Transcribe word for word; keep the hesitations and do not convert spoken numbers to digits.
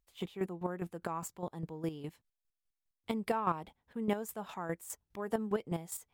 should hear the word of the gospel and believe. And God, who knows the hearts, bore them witness